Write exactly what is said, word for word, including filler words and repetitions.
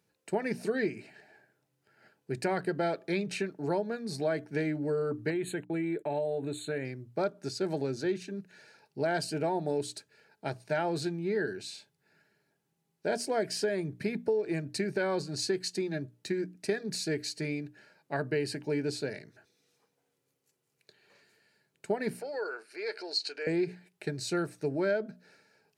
twenty-three. We talk about ancient Romans like they were basically all the same, but the civilization lasted almost a thousand years. That's like saying people in two thousand sixteen and ten sixteen are basically the same. twenty-four. Vehicles today can surf the web